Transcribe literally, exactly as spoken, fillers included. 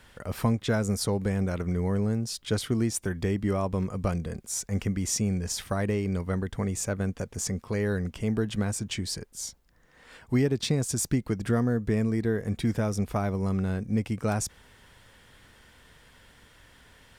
a funk, jazz, and soul band out of New Orleans, just released their debut album, Abundance, and can be seen this Friday, November twenty-seventh at the Sinclair in Cambridge, Massachusetts. We had a chance to speak with drummer, bandleader, and two thousand five alumna Nikki Glass.